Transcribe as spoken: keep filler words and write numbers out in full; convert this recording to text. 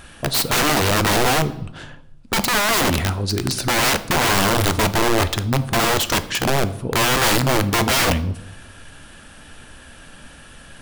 That's allowed battery houses throughout the world of operating for restriction of all in and